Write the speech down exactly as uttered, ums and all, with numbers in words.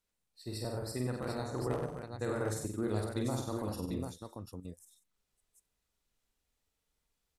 Si se rescinde por el asegurado, debe restituir las primas no consumidas.